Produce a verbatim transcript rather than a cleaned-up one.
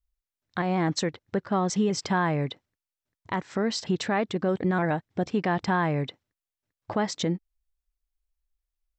I answered, because he is tired. At first he tried to go to Nara, but he got tired. Question.